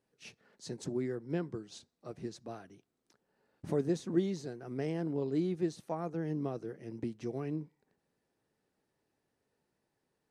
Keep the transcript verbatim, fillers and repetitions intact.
since we are members of his body. For this reason, a man will leave his father and mother and be joined